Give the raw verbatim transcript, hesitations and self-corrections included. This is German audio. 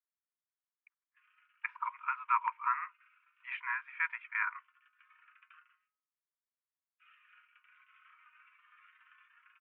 Es kommt also darauf an, wie schnell Sie fertig werden.